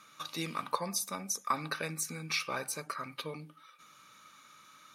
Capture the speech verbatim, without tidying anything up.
Dem an Konstanz angrenzenden Schweizer Kanton